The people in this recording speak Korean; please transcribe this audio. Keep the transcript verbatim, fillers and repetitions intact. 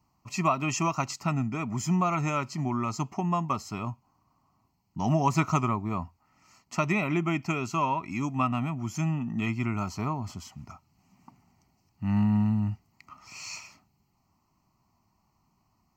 옆집 아저씨와 같이 탔는데 무슨 말을 해야 할지 몰라서 폰만 봤어요. 너무 어색하더라고요. 차디 엘리베이터에서 이웃 만나면 무슨 얘기를 하세요? 왔었습니다. 음,